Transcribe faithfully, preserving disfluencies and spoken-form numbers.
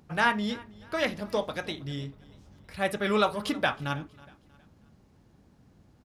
หน้านี้ก็ยังทำตัวปกติดีใครจะไปรู้เราเขาคิดแบบนั้น